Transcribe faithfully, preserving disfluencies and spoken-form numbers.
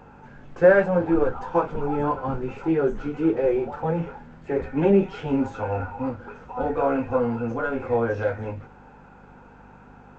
Today I just want to do a talking video on the Stihl G T A twenty-six mini chainsaw, or garden pony, whatever you call it exactly.